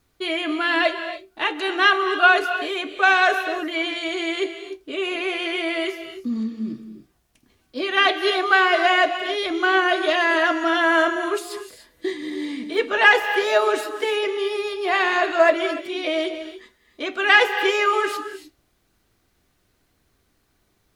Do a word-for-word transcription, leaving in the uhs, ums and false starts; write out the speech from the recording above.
Гнам в гости посулись, и родимая ты моя мамушка, и прости уж ты меня, горький, и прости уж